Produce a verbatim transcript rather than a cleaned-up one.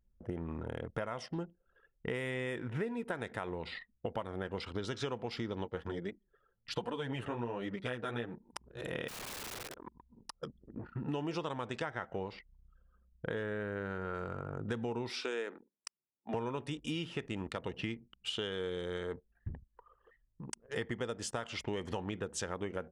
την ε, περάσουμε. Ε, δεν ήταν καλός ο Παναθηναϊκός χθες. Δεν ξέρω πώς είδαν το παιχνίδι. Στο πρώτο ημίχρονο ειδικά ήταν ε, νομίζω δραματικά κακός. Ε, δεν μπορούσε, μόλον ότι είχε την κατοχή σε επίπεδα της τάξης του εβδομήντα τοις εκατό ή κάτι